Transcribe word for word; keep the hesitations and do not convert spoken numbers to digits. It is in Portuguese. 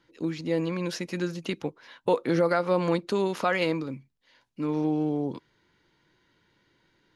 os de anime no sentido de, tipo, pô, eu jogava muito Fire Emblem no,